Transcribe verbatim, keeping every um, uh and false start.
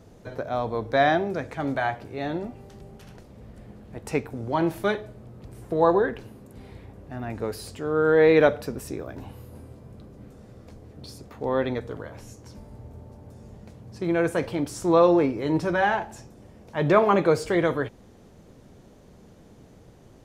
At the elbow bend, I come back in. I take one foot forward and I go straight up to the ceiling, just supporting at the wrist. So you notice I came slowly into that. I don't want to go straight over.